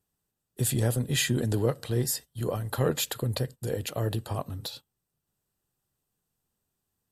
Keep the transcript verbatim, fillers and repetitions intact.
If you have an issue in the workplace, you are encouraged to contact the H R department.